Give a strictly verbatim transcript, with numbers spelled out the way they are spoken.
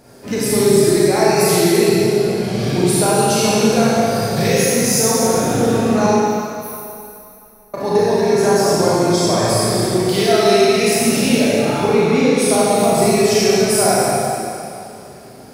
questões legais de direito, o Estado tinha muita restrição para poder organizar essas guardas municipais, porque a lei restringia, proibia o Estado de fazer investimento nessa área.